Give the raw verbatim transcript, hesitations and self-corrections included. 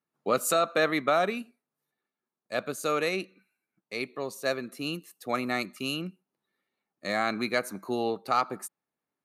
What's up, everybody? Episode eight, April seventeenth, twenty nineteen. And we got some cool topics.